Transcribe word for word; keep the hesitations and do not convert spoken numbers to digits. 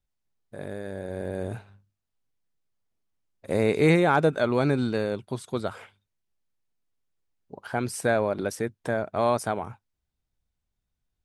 آه، آه، ايه هي عدد الوان ال- القوس قزح؟ خمسة ولا ستة؟ اه سبعة.